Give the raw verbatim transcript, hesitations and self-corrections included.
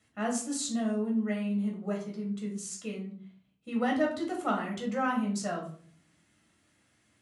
As the snow and rain had wetted him to the skin, he went up to the fire to dry himself.